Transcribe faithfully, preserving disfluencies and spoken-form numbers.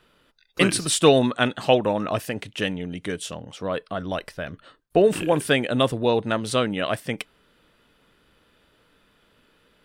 Please. Into the Storm and Hold On, I think, are genuinely good songs, right? I like them. Born for yeah. One Thing, Another World, and Amazonia, I think